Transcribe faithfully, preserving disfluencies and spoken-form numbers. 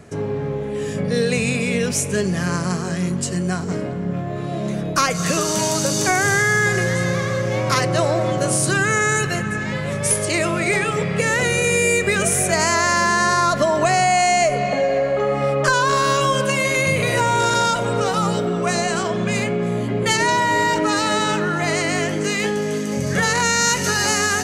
Leaves the ninety-nine. I couldn't earn it, I don't deserve it. Still you gave yourself away. Oh, the overwhelming, never-ending, reckless.